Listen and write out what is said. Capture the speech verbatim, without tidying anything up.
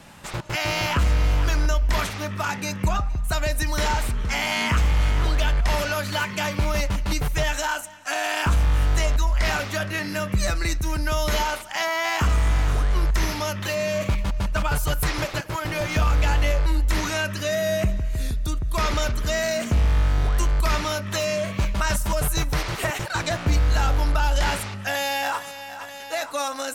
Eh, même dans poche me pas gen quoi, ça veut dire m'rasse. Eh, mon gars horloge la caille moi, li fait race. Eh, t'es gon Air Jordan no pied m'li tout no race. Eh, m'tou menté, t'as pas sorti mettre mon New York, regardez m'tou rentré, tout commenter, tout commenter. Ma sauce s'il vous plaît, la gueule la bombe barrasse. Eh, t'es comment